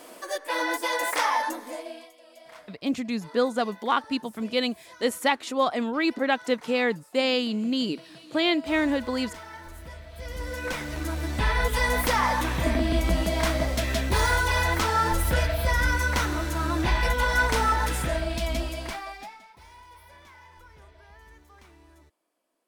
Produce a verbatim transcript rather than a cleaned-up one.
Introduce bills that would block people from getting the sexual and reproductive care they need. Planned Parenthood believes